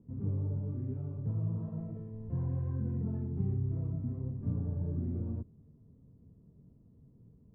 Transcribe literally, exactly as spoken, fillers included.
Glory above, and thy gift from your throne.